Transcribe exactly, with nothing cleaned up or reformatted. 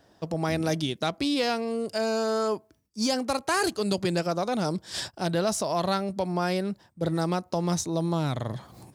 pemain lagi. Tapi yang uh, yang tertarik untuk pindah ke Tottenham adalah seorang pemain bernama Thomas Lemar.